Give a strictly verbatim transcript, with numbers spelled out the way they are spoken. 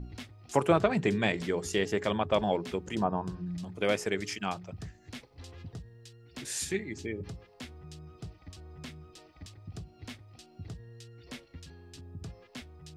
Fortunatamente in meglio, si è, si è calmata molto, prima non, non poteva essere avvicinata. Sì, sì.